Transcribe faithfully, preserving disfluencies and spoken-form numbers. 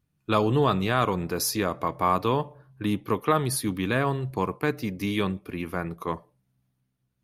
La unuan jaron de sia papado li proklamis jubileon por peti Dion pri venko.